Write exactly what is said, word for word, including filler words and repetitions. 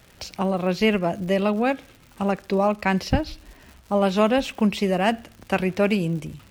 a la reserva Delaware, a l'actual Kansas, aleshores considerat territori indi.